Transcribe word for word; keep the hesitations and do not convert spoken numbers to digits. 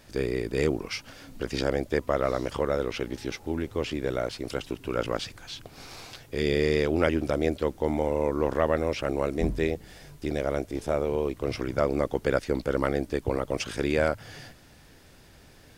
de, de euros, precisamente para la mejora de los servicios públicos y de las infraestructuras básicas. Eh, un ayuntamiento como Los Rábanos anualmente tiene garantizado y consolidado una cooperación permanente con la Consejería